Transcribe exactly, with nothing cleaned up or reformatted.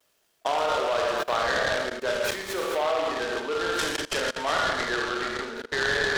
on Elijah Fire, and we've got two so far. We did a delivered to Jennifer Mark, and here we're doing the period